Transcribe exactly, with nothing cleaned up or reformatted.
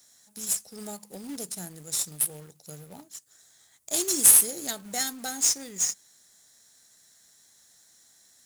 bir iş kurmak, onun da kendi başına zorlukları var. En iyisi, ya ben ben şöyle düşünüyorum.